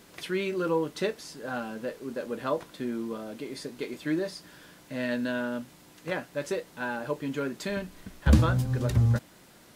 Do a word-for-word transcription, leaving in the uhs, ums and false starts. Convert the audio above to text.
three little tips uh, that that would help to uh, get you get you through this. And uh, yeah, that's it. Uh, I hope you enjoy the tune. Have fun. Good luck with the practice.